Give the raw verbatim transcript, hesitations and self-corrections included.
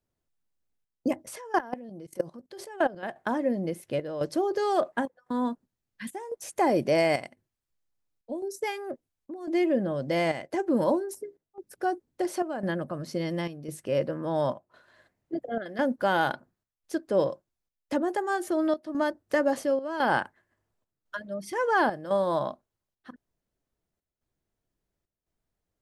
いや、シャワーあるんですよ。ホットシャワーがあるんですけど、ちょうど、あの、火山地帯で、温泉も出るので、多分温泉を使ったシャワーなのかもしれないんですけれども、ただ、なんか、ちょっと、たまたまその泊まった場所は、あの、シャワーの、は